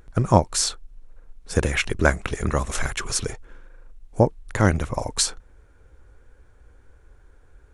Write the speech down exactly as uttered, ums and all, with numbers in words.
"An ox," said Ashley blankly and rather fatuously. "What kind of ox?"